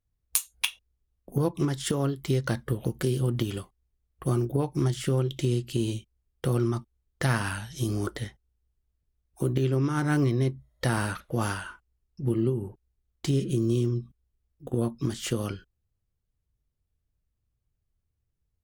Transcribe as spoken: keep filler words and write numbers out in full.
Gwok macol tye ka tuko ki odilo, twon gwok macol tye ki tol matar ingute. Odilo ma rangine tar kwar bulu tye inyim gwok macol.